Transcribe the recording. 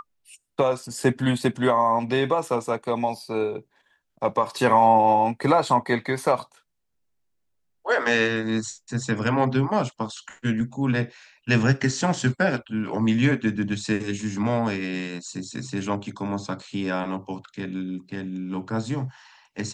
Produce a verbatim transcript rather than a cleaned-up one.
Ça, c'est plus, c'est plus un débat, ça, ça commence euh, à partir en clash en quelque sorte. Ouais, mais c'est c'est vraiment dommage parce que du coup, les, les vraies questions se perdent au milieu de, de, de ces jugements et ces, ces, ces gens qui commencent à crier à n'importe quelle, quelle occasion. Et